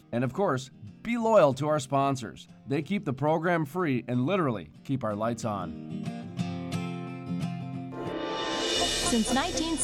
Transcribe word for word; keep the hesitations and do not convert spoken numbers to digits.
And of course, be loyal to our sponsors. They keep the program free and literally keep our lights on. Since nineteen